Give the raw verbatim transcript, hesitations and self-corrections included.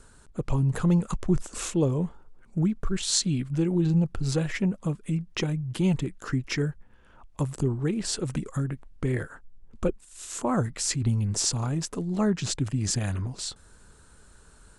Upon coming up with the floe, we perceived that it was in the possession of a gigantic creature of the race of the Arctic bear, but far exceeding in size the largest of these animals.